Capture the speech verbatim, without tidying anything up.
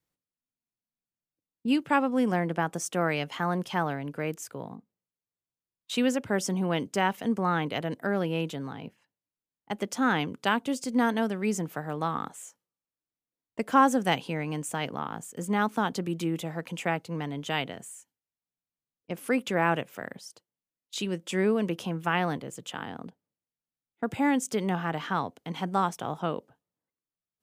You probably learned about the story of Helen Keller in grade school. She was a person who went deaf and blind at an early age in life. At the time, doctors did not know the reason for her loss. The cause of that hearing and sight loss is now thought to be due to her contracting meningitis. It freaked her out at first. She withdrew and became violent as a child. Her parents didn't know how to help and had lost all hope.